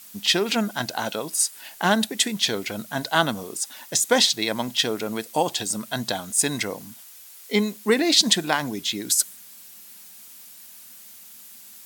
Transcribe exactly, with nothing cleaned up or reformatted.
children and adults, and between children and animals, especially among children with autism and Down syndrome. In relation to language use,